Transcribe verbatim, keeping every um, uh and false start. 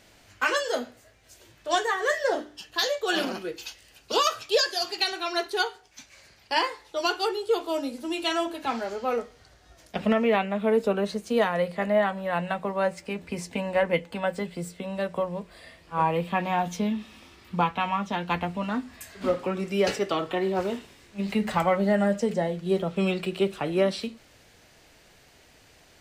আনন্দ, তোমাদের আনন্দ, খালি কোলে উঠবে। ও কি হচ্ছে, ওকে কেন কামড়াচ্ছ? হ্যাঁ, তোমাকেও নিচ্ছি ওকেও নিচ্ছি, তুমি কেন ওকে কামড়াবে বলো? এখন আমি রান্নাঘরে চলে এসেছি, আর এখানে আমি রান্না করব আজকে ফিশ ফিঙ্গার, ভেটকি মাছের ফিশ ফিঙ্গার করব। আর এখানে আছে বাটা মাছ আর কাটাপোনা, ব্রকলি দিয়ে আজকে তরকারি হবে। মিল্কির খাবার ভেজানো আছে, যাই গিয়ে রফি মিল্কিকে খাইয়ে আসি।